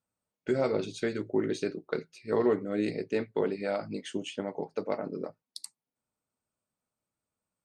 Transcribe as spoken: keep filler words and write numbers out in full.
Pühapäevased sõidud kulgesid edukalt ja oluline oli, et tempo oli hea ning suutsin oma kohta parandada.